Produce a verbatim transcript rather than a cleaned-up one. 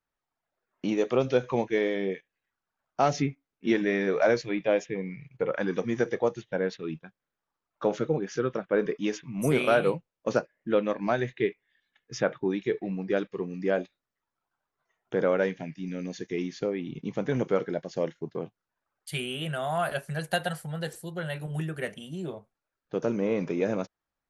Y de pronto es como que, ah, sí, y el de Arabia Saudita es en, pero el de dos mil treinta y cuatro es en Arabia Saudita. Como fue como que cero transparente y es muy raro. Sí, O sea, lo normal es que se adjudique un mundial por un mundial, pero ahora Infantino no sé qué hizo y Infantino es lo peor que le ha pasado al fútbol. sí, no, al final está transformando el fútbol en algo muy lucrativo. Totalmente, y además.